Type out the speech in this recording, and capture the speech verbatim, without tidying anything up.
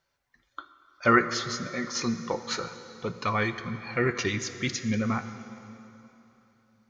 Eryx was an excellent boxer, but died when Heracles beat him in a match.